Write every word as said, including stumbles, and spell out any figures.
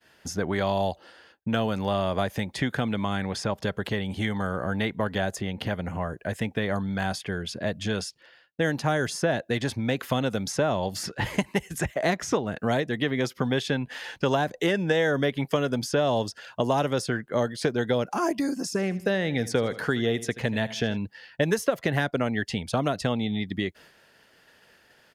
that we all know and love. I think two come to mind with self-deprecating humor are Nate Bargatze and Kevin Hart. I think they are masters at just their entire set. They just make fun of themselves. And it's excellent, right? They're giving us permission to laugh in there, making fun of themselves. A lot of us are, are sitting there going, I do the same thing. And so it creates a connection. And this stuff can happen on your team. So I'm not telling you you need to be a